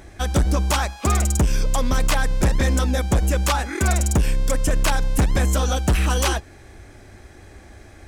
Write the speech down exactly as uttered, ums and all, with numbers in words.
Oh my god, baby, I'm there but your butt. Got your tap, tap, and solo the halat.